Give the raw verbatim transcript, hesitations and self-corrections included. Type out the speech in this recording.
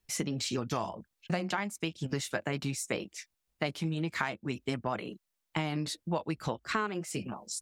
listening to your dog. They don't speak English, but they do speak. They communicate with their body and what we call calming signals.